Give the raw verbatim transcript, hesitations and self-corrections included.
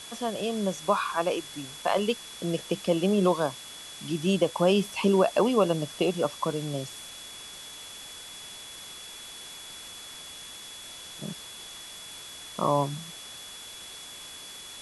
مثلا ايه مصباح علاء الدين، فقال لك انك تتكلمي لغة جديدة كويس حلوة قوي، ولا انك تقري افكار الناس. اه.